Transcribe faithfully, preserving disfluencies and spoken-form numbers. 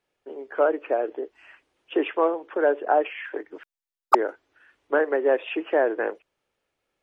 این کار کرده. چشمام پر از اشک شد. من مگر چی کردم؟